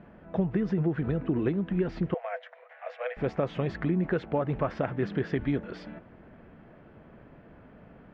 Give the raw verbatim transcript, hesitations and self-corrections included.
Com desenvolvimento lento e assintomático, as manifestações clínicas podem passar despercebidas.